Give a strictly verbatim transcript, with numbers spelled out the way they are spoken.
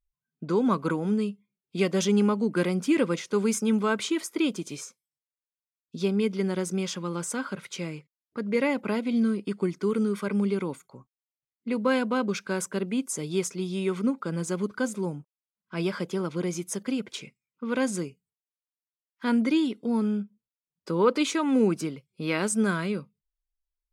Дом огромный. Я даже не могу гарантировать, что вы с ним вообще встретитесь. Я медленно размешивала сахар в чае, подбирая правильную и культурную формулировку. Любая бабушка оскорбится, если ее внука назовут козлом, а я хотела выразиться крепче, в разы. Андрей, он... Тот еще мудель, я знаю.